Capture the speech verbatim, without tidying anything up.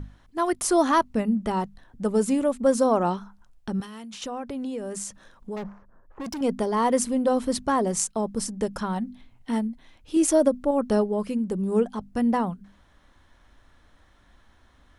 Now it so happened that the Wazir of Basora, a man short in years, was sitting at the lattice window of his palace opposite the Khan, and he saw the porter walking the mule up and down.